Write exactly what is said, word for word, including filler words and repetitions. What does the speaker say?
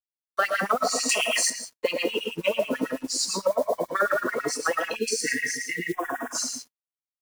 Like most snakes, they eat mainly small vertebrates like insects and worms.